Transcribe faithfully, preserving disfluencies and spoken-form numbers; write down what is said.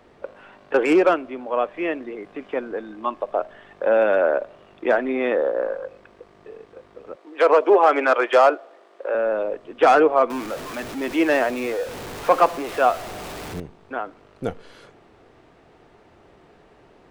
تغييرا ديموغرافيا لتلك المنطقة. يعني جردوها من الرجال، جعلوها مدينة يعني فقط نساء. نعم نعم.